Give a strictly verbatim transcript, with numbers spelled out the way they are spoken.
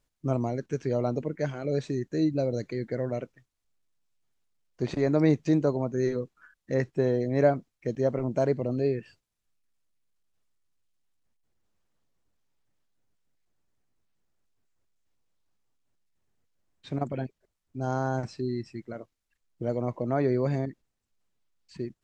Normal, te estoy hablando porque, ajá, lo decidiste y la verdad que yo quiero hablarte. Estoy siguiendo mi instinto, como te digo. Este, mira, que te iba a preguntar y por dónde vives. Es una para... Nah, sí, sí, claro. Yo la conozco, no, yo vivo en... Sí.